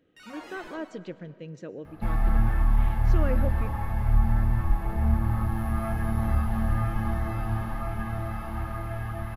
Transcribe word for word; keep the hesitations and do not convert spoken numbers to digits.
We've got lots of different things that we'll be talking about. So I hope you...